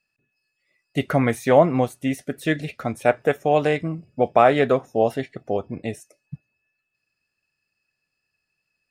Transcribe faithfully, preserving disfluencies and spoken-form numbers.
Die Kommission muss diesbezüglich Konzepte vorlegen, wobei jedoch Vorsicht geboten ist.